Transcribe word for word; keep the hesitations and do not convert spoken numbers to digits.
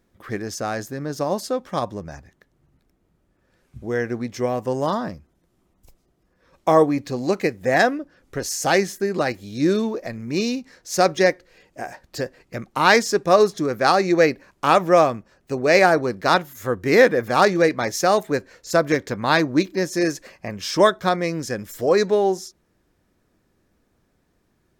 criticize them is also problematic. Where do we draw the line? Are we to look at them precisely like you and me, subject uh, to, am I supposed to evaluate Avram the way I would, God forbid, evaluate myself, with subject to my weaknesses and shortcomings and foibles?